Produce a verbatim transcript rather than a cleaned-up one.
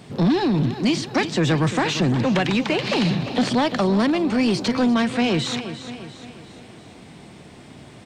Mmm, these spritzers are refreshing. What are you thinking? It's like a lemon breeze tickling my face.